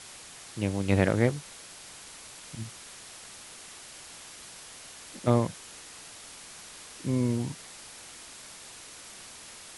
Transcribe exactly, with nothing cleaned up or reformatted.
nhiều nhiều thể loại game. Ờ, ừm,